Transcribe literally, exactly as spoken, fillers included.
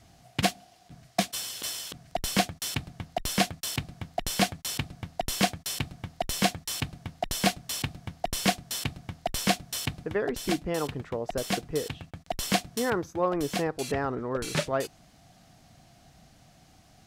The Vari-Speed panel control sets the pitch. Here I'm slowing the sample down in order to slightly